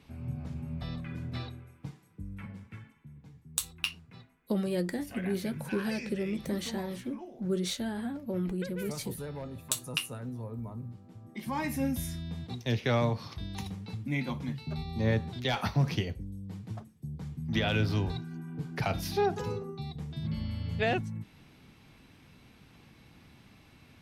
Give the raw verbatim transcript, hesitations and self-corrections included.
Umuyaga gwija kuha kilomita nshanju buri shaha ombwire buke. Ich weiß selber nicht, was das sein soll, Mann. Ich weiß es. Ich auch. Nee, doch nicht. Nee, ja, okay. Wir alle so. Katze? Jetzt?